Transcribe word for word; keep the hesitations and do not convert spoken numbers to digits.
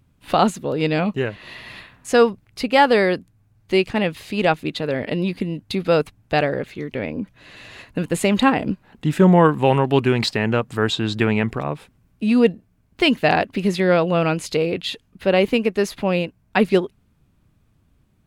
possible, you know? Yeah. So together, they kind of feed off each other, and you can do both better if you're doing them at the same time. Do you feel more vulnerable doing stand-up versus doing improv? You would think that because you're alone on stage, but I think at this point, I feel